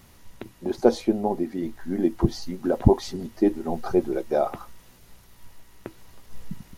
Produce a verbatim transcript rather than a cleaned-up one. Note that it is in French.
Le stationnement des véhicules est possible à proximité de l'entrée de la gare.